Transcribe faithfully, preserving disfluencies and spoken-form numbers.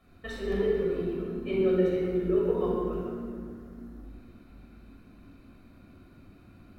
Nacional de Trujillo, en donde se tituló como abogado.